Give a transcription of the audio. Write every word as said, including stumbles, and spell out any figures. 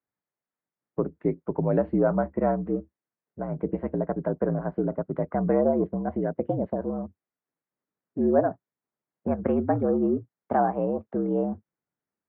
porque pues, como es la ciudad más grande, la gente piensa que es la capital, pero no es así. La capital es Canberra y es una ciudad pequeña, o sea, eso- y bueno, y en Brisbane yo viví, trabajé, estudié,